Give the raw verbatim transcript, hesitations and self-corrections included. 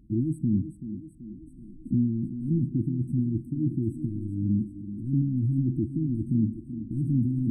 Listen, I'm